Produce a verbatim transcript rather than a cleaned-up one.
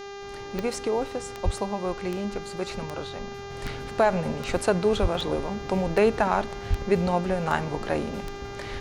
Львівський офіс обслуговує клієнтів в звичному режимі. Впевнені, що це дуже важливо, тому DataArt відновлює найм в Україні.